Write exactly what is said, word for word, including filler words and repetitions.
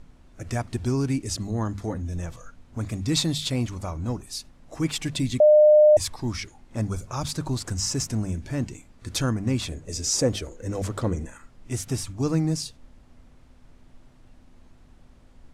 Adaptability is more important than ever. When conditions change without notice, quick strategic is crucial. And with obstacles consistently impending, determination is essential in overcoming them. It's this willingness